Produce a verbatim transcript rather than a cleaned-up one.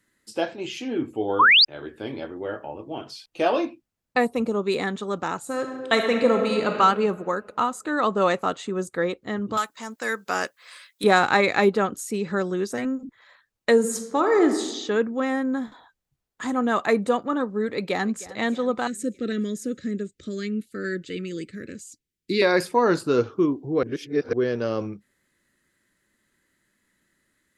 Stephanie Hsu for Everything, Everywhere, All at Once. Kelly? I think it'll be Angela Bassett. I think it'll be a body of work Oscar, although I thought she was great in Black Panther. But yeah, I, I don't see her losing. As far as should win, I don't know. I don't want to root against, against Angela Bassett, but I'm also kind of pulling for Jamie Lee Curtis. Yeah, as far as the who who I should get win, um,